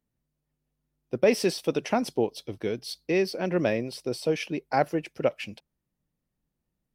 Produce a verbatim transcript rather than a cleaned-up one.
The basis for the transport of goods is and remains the socially average production.